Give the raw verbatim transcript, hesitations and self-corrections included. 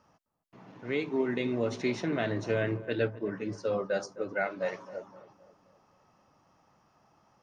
Ray Goulding was station manager and Philip Goulding served as program director.